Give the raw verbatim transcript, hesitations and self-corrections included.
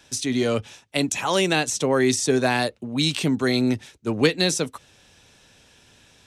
studio and telling that story so that we can bring the witness of